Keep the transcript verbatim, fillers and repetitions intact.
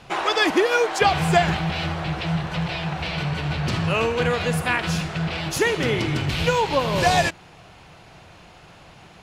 with a huge upset. The winner of this match, Jamie Noble. That is